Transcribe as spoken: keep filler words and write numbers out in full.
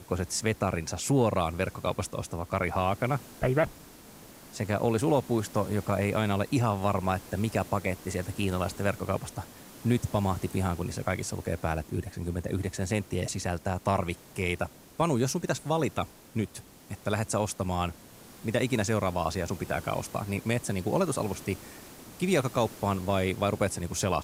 valkoiset svetarinsa suoraan verkkokaupasta ostava Kari Haakana. Päivä. Sekä Olli Sulopuisto, joka ei aina ole ihan varma, että mikä paketti sieltä kiinalaisesta verkkokaupasta nyt pamahti pihaan, kun niissä kaikissa lukee päällä, että yhdeksänkymmentäyhdeksän senttiä ja sisältää tarvikkeita. Panu, jos sun pitäisi valita nyt, että lähdet sä ostamaan mitä ikinä seuraavaa asiaa sun pitääkään ostaa, niin meet sä niin oletusalvosti kivijalkakauppaan vai, vai rupeat sä niin selaa